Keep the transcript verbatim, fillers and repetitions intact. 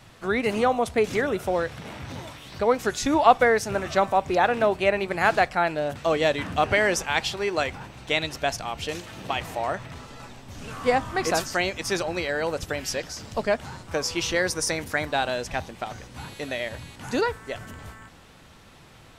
read, and he almost paid dearly for it. Going for two up airs and then a jump up B. I don't know Ganon even had that kind of... Oh, yeah, dude. Up air is actually, like, Ganon's best option by far. Yeah, makes it's sense. Frame, it's his only aerial that's frame six. Okay. Because he shares the same frame data as Captain Falcon in the air. Do they? Yeah.